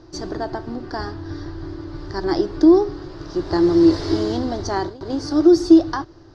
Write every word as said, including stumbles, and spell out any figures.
bisa bertatap muka. Karena itu kita ingin mencari solusi apa